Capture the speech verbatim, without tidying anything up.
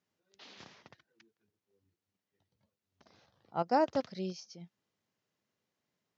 агата кристи